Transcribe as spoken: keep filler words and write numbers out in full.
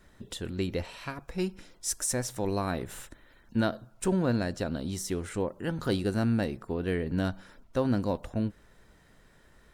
To lead a happy, successful life。 那中文来讲呢，意思就是说，任何一个在美国的人呢，都能够通